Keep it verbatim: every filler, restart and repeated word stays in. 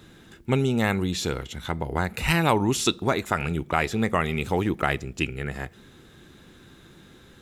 มันมีงานรีเสิร์ชนะครับบอกว่าแค่เรารู้สึกว่าอีกฝั่งนึงอยู่ไกลซึ่งในกรณีนี้เขาอยู่ไกลจริงๆเนี่ยนะฮะ